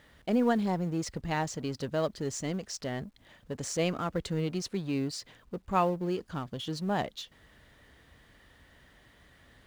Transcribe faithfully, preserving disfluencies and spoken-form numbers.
Anyone having these capacities developed to the same extent, with the same opportunities for use, would probably accomplish as much.